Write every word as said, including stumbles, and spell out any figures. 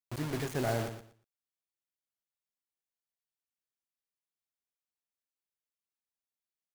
بكأس العالم.